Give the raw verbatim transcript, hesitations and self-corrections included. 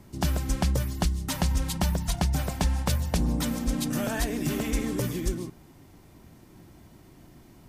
Right here with you.